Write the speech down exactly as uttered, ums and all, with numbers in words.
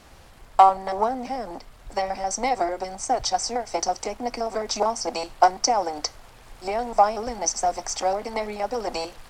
On the one hand, there has never been such a surfeit of technical virtuosity and talent. Young violinists of extraordinary ability,